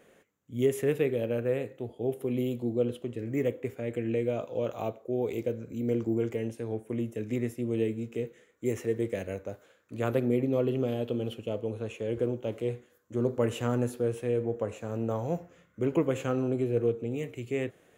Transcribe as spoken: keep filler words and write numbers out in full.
ये सिर्फ एक एरर है, तो होपफुली गूगल इसको जल्दी रेक्टिफाई कर लेगा और आपको एक ईमेल गूगल के एंड से होपफुली जल्दी रिसीव हो जाएगी कि ये सिर्फ एक एरर था। जहाँ तक मेरी नॉलेज में आया तो मैंने सोचा आप लोगों के साथ शेयर करूँ, ताकि जो लोग परेशान इस वजह से वो परेशान ना हो। बिल्कुल परेशान होने की ज़रूरत नहीं है, ठीक है।